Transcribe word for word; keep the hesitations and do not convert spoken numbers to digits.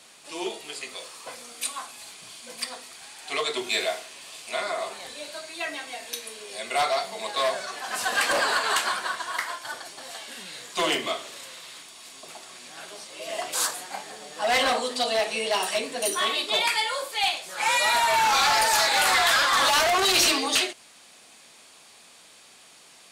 Tú, mis hijos. Tú lo que tú quieras. Nada. En braga, como todo. Tú misma. A ver los gustos de aquí de la gente, del público. ¡Marinera de luces! Claro, y sin música.